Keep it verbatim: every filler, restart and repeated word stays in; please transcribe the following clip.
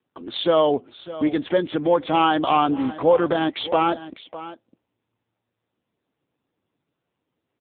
So we can spend some more time on the quarterback spot.